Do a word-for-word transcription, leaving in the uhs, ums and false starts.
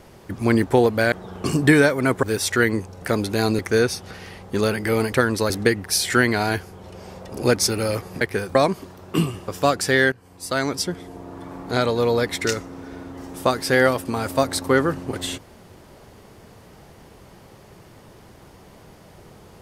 When you pull it back, do that with no pressure. This string comes down like this. You let it go and it turns like a big string eye. Lets it uh make a problem. A fox hair silencer. I had a little extra fox hair off my fox quiver, which